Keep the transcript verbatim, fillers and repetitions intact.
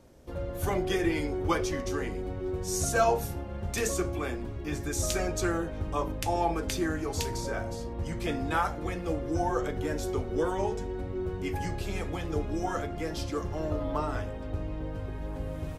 from getting what you dream. Self-discipline is the center of all material success. You cannot win the war against the world if you can't win the war against your own mind.